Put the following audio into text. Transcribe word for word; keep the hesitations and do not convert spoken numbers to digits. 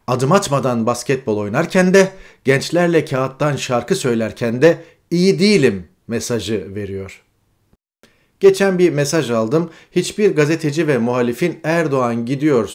Adım atmadan basketbol oynarken de, gençlerle kağıttan şarkı söylerken de iyi değilim mesajı veriyor. Geçen bir mesaj aldım. Hiçbir gazeteci ve muhalifin Erdoğan gidiyor